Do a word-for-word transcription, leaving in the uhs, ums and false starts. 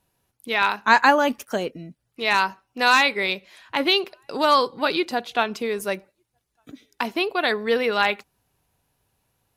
Yeah. I, I liked Clayton. Yeah. No, I agree. I think, well, what you touched on too is like, I think what I really liked